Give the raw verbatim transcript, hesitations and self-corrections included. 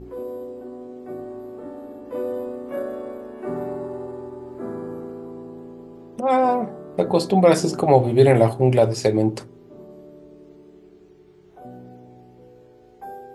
Ah, te acostumbras, es como vivir en la jungla de cemento.